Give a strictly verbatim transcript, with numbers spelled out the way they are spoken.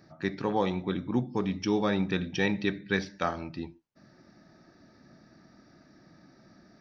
che trovò in quel gruppo di giovani intelligenti e prestanti.